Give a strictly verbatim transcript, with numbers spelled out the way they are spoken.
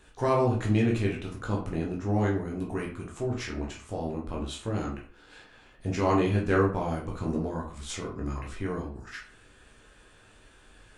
Cradell had communicated to the company in the drawing room the great good fortune which had fallen upon his friend, and Johnny had thereby become the mark of a certain amount of hero worship.